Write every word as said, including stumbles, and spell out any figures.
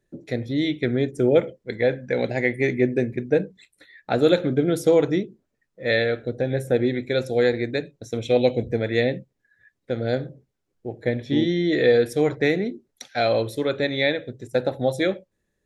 كان في كميه صور بجد مضحكه ج- جدا جدا. عايز اقول لك من ضمن الصور دي، آه كنت انا لسه بيبي كده صغير جدا، بس ما شاء الله كنت مليان. تمام. وكان في مم. آه صور تاني، او صوره تاني، يعني كنت ساعتها في مصيف.